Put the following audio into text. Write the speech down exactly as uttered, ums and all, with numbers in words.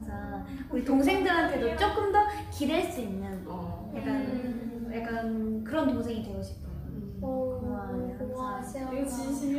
우리 동생들한테도 조금 더 기댈 수 있는 약간 음. 약간 그런 동생이 되고 싶어요. 음. 고마워요. 고마워요.